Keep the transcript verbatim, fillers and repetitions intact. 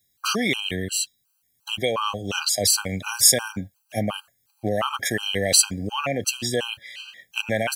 creators. Go last I send, I send, I'm a, we're on creator, I send one on a Tuesday, and then I